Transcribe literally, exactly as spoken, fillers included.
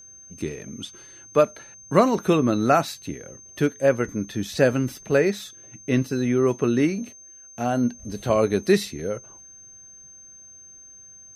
games. But Ronald Koeman last year took Everton to seventh place into the Europa League, and the target this year